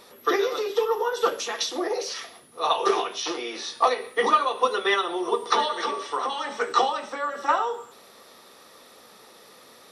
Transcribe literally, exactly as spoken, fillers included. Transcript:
Do you think they're the ones that check swings? Oh, no, jeez. Okay, you're talking about putting the man on the moon. What planet are you from? Calling, calling fair and foul?